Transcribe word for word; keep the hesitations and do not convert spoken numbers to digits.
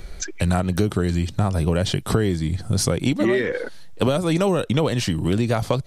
and not in a good crazy. Not like, oh, that shit crazy. It's like even yeah. Like, but I was like, you know what? You know what industry really got fucked